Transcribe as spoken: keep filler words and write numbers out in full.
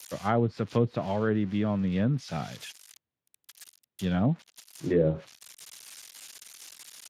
So I was supposed to already be on the inside. You know? Yeah.